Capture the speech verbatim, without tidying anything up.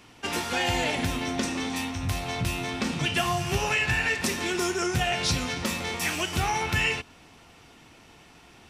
We don't move in any particular direction, and we don't make